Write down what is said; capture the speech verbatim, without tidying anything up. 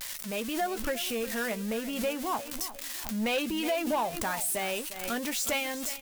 Maybe they'll appreciate her and maybe they won't. Maybe they won't, I say. Understand?